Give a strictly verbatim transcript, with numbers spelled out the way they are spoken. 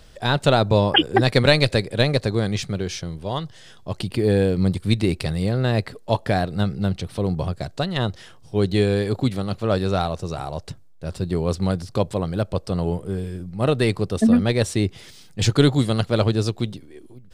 Általában nekem rengeteg, rengeteg olyan ismerősöm van, akik mondjuk vidéken élnek, akár nem, nem csak falumban, akár tanyán, hogy ők úgy vannak vele, hogy az állat az állat. Tehát, hogy jó, az majd kap valami lepattanó maradékot, azt uh-huh. megeszi, és akkor ők úgy vannak vele, hogy azok úgy, úgy